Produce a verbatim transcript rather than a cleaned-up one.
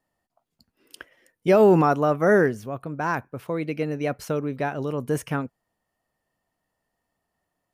Yo, mod lovers, welcome back. Before we dig into the episode, we've got a little discount